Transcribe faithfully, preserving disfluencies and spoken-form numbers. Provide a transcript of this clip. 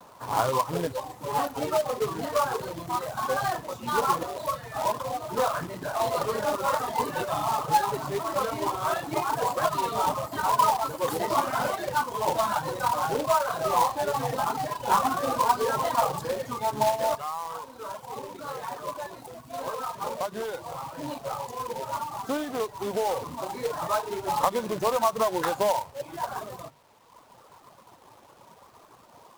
아유, 하늘에 수입이 이고 가격이 좀 저렴하더라고. 그래서